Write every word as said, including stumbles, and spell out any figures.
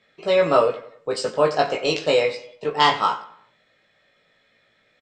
Player mode, which supports up to eight players through Ad Hoc.